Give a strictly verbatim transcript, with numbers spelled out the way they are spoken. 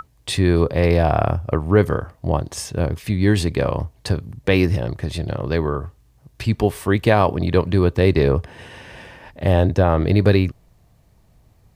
to a uh, a river once uh, a few years ago to bathe him because, you know, they were people freak out when you don't do what they do. And um, anybody